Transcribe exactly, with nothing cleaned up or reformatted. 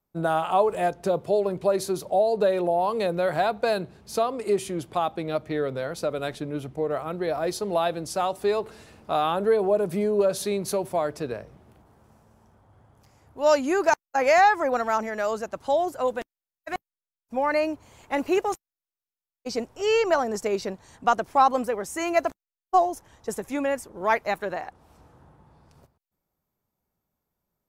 Uh, out at uh, polling places all day long, and there have been some issues popping up here and there. seven Action News reporter Andrea Isom live in Southfield. Uh, Andrea, what have you uh, seen so far today? Well, you guys, like everyone around here knows, that the polls opened this morning, and people emailing the station about the problems they were seeing at the polls just a few minutes right after that.